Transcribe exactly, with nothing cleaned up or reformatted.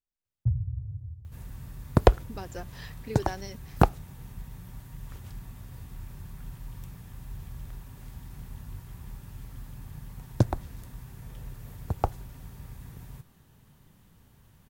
맞아. 그리고 나는